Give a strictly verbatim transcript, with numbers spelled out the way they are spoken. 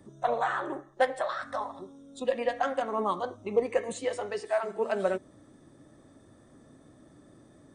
terlalu dan celaka orang. Sudah didatangkan Ramadan, diberikan usia sampai sekarang Quran barang